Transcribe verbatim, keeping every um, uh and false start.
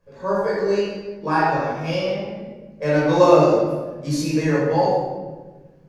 perfectly like a hand and a glove. You see, they are both